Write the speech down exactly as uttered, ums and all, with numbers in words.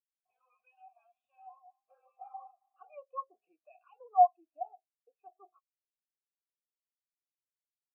How do you duplicate that? I don't know if you can. It's just so cool.